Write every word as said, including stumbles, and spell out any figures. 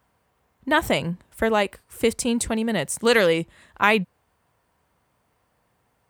Nothing for like fifteen, twenty minutes. Literally, I